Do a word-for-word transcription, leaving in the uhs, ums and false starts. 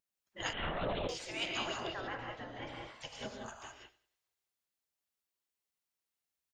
dix-huit kilomètres de plus,